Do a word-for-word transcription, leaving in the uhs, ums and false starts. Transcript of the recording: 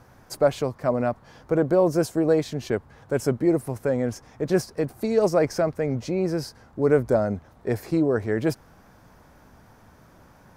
special coming up, but it builds this relationship that's a beautiful thing. And it's, it just, it feels like something Jesus would have done if he were here. Just